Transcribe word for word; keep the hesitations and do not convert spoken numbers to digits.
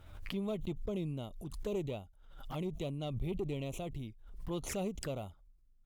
किंवा टिप्पणींना उत्तरे द्या आणि त्यांना भेट देण्यासाठी प्रोत्साहित करा.